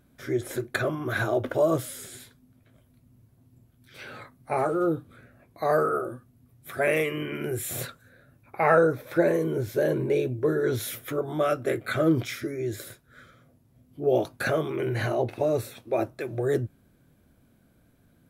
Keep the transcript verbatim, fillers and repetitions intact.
Please come help us. Our, our friends, our friends and neighbors from other countries will come and help us with the word.